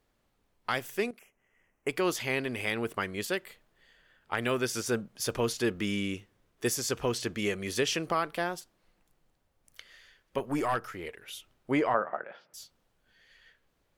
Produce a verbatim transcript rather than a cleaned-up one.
I think it goes hand in hand with my music. I know this is a, supposed to be this is supposed to be a musician podcast, but we are creators. We are artists.